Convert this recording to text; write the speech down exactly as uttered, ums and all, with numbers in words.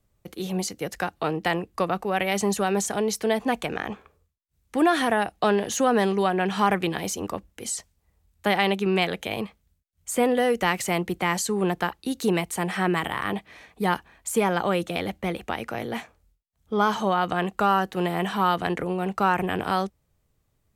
ihmiset, jotka on tämän kovakuoriaisen Suomessa onnistuneet näkemään. Punahärö on Suomen luonnon harvinaisin koppis, tai ainakin melkein. Sen löytääkseen pitää suunnata ikimetsän hämärään ja siellä oikeille pelipaikoille. Lahoavan, kaatuneen haavanrungon kaarnan alta